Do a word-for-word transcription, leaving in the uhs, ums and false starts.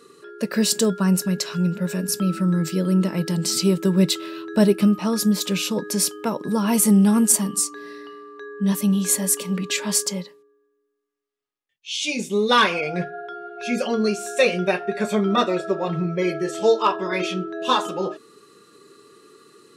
The curse still binds my tongue and prevents me from revealing the identity of the witch, but it compels Mister Schultz to spout lies and nonsense. Nothing he says can be trusted. She's lying. She's only saying that because her mother's the one who made this whole operation possible.